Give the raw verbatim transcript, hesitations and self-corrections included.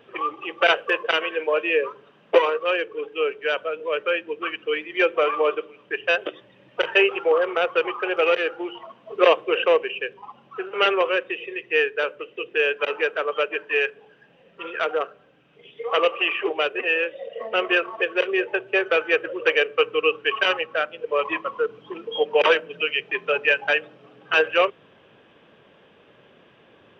این بحث تامین مالی واحدهای بزرگ یا واحدهای بزرگ تولیدی بیاد وارد واحد بورس بشن و خیلی مهم است و میتونه برای بورس راهگشا بشه. من واقعیتش اینه که در خصوص وضعیت الان وضعیت این الان پیش اومده، من به نظر میرسد که وضعیت بورس اگر درست بشه این تامین مالی مثلا حقوق‌های بزرگ اقتصادی انجام